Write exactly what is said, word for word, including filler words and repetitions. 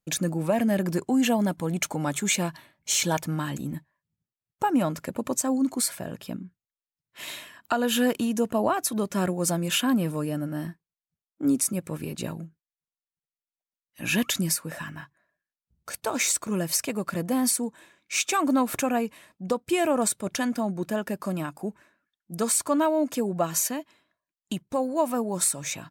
Liczny guwerner, gdy ujrzał na policzku Maciusia ślad malin. Pamiątkę po pocałunku z Felkiem. Ale że i do pałacu dotarło zamieszanie wojenne, nic nie powiedział. Rzecz niesłychana. Ktoś z królewskiego kredensu ściągnął wczoraj dopiero rozpoczętą butelkę koniaku, doskonałą kiełbasę i połowę łososia.